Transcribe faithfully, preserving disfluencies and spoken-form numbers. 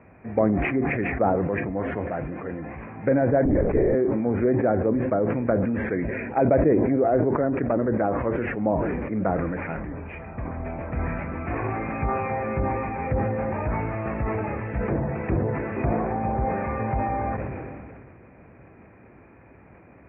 بانکی کشور با شما صحبت میکنیم. به نظر میاد که موضوع جذابی است براتون و دوست دارید. البته این رو عرض بکنم که بنا به درخواست شما این برنامه تقدیم میشه.